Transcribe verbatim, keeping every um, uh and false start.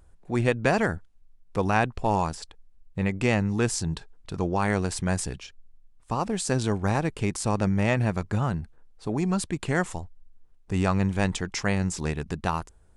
"We had better." The lad paused and again listened to the wireless message. "Father says Eradicate saw the man have a gun, so we must be careful." The young inventor translated the dots.